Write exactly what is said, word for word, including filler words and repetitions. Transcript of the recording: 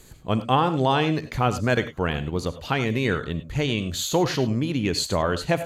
An online cosmetic brand was a pioneer in paying social media stars hefty